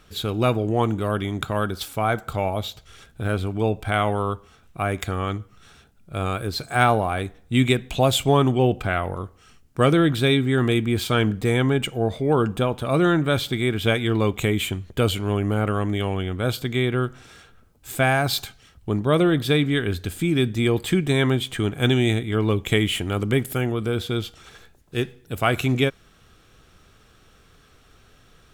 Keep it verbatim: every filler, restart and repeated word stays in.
It's a level one Guardian card. It's five cost. It has a willpower icon. Uh, it's ally. You get plus one willpower. Brother Xavier may be assigned damage or horror dealt to other investigators at your location. Doesn't really matter. I'm the only investigator. Fast. When Brother Xavier is defeated, deal two damage to an enemy at your location. Now, the big thing with this is, it if I can get